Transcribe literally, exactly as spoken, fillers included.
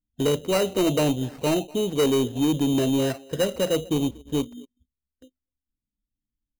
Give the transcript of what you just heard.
L'étoile tombant du front couvre les yeux d'une manière très caractéristique.